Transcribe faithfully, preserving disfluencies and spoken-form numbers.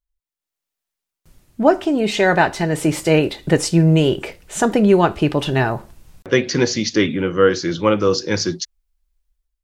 What can you share about Tennessee State that's unique, something you want people to know? I think Tennessee State University is one of those institutions